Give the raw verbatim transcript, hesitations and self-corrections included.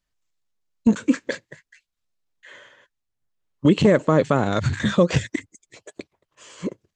We can't fight five. Okay.